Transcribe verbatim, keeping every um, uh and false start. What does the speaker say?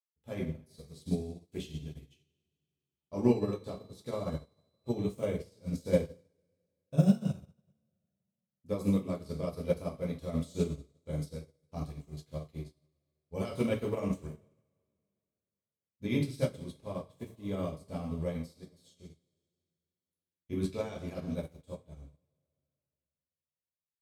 payments of a small fishing village. Aurora looked up at the sky, pulled a face, and said, "Ah." "Doesn't look like it's about to let up any time soon," Ben said, hunting for his car keys. "We'll have to make a run for it." The Interceptor was parked fifty yards down the rain-slicked street. He was glad he hadn't left the top down.